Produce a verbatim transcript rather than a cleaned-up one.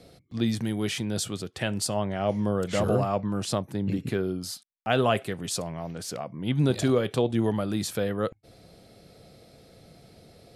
leaves me wishing this was a ten-song album or a double sure. album or something, because I like every song on this album. Even the yeah. two I told you were my least favorite.